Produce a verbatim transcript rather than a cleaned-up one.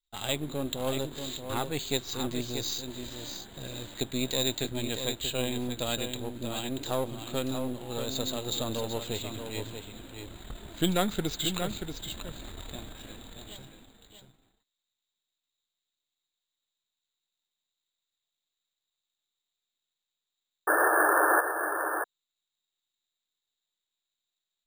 Eigenkontrolle habe ich jetzt in dieses äh, Gebiet Additive Manufacturing drei D Drucken eintauchen können oder ist das alles an der Oberfläche geblieben? Vielen Dank für das Gespräch. Für das Gespräch.